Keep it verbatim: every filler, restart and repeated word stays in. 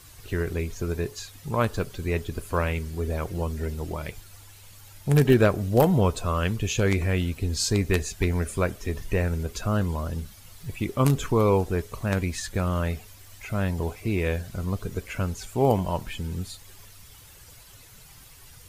accurately so that it's right up to the edge of the frame without wandering away. I'm going to do that one more time to show you how you can see this being reflected down in the timeline. If you untwirl the cloudy sky triangle here and look at the transform options,